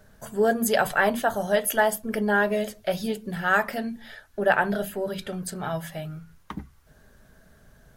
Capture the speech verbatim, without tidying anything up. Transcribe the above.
Wurden sie auf einfache Holzleisten genagelt, erhielten Haken oder andere Vorrichtungen zum Aufhängen.